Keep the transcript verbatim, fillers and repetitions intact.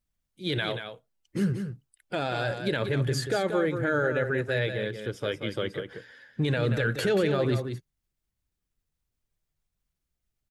you know, you know, uh, you know, him discovering her and everything. And it's just like, he's like, you know, they're killing all these